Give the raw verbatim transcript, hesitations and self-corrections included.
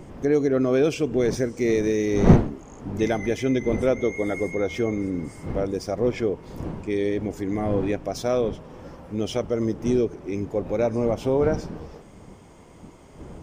Creo que lo novedoso puede ser que de, de la ampliación de contrato con la Corporación para el Desarrollo que hemos firmado días pasados, nos ha permitido incorporar nuevas obras